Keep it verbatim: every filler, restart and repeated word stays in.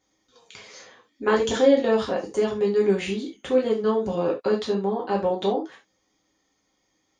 Malgré leur terminologie, tous les nombres hautement abondants